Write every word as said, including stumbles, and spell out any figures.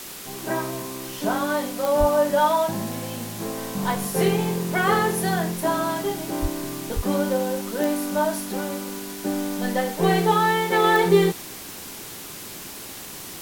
Shine, Lord, on me. I see present underneath the cooler Christmas tree, and I wait on